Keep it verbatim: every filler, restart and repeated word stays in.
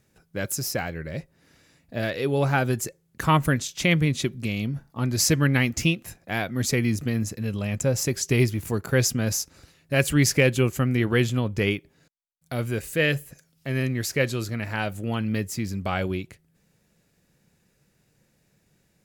That's a Saturday. Uh, it will have its conference championship game on December nineteenth at Mercedes-Benz in Atlanta, six days before Christmas. That's rescheduled from the original date of the fifth, and then your schedule is going to have one midseason bye week.